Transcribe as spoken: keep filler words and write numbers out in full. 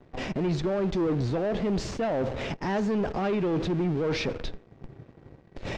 and he's going to exalt himself as an idol to be worshipped.